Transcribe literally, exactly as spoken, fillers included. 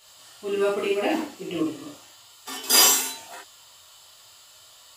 ഉലുവപ്പൊടി കൂടെ ഇട്ട് കൊടുക്കുക.